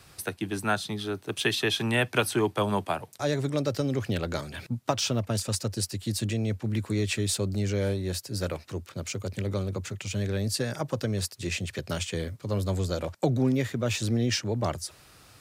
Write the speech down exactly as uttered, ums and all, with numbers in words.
Jest taki wyznacznik, że te przejścia jeszcze nie pracują pełną parą. A jak wygląda ten ruch nielegalny? Patrzę na Państwa statystyki, codziennie publikujecie i są dni, że jest zero prób na przykład nielegalnego przekroczenia granicy, a potem jest dziesięć, piętnaście, potem znowu zero. Ogólnie chyba się zmniejszyło bardzo.